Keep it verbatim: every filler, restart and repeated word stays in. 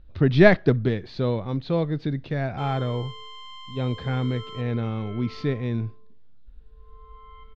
project a bit. So I'm talking to the cat Otto, young comic, and uh, we sitting